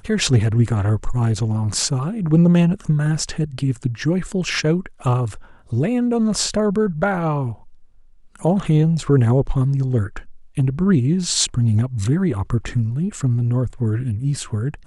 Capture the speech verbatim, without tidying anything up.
Scarcely had we got our prize alongside when the man at the masthead gave the joyful shout of "Land on the starboard bow!" All hands were now upon the alert, and a breeze, springing up very opportunely from the northward and eastward,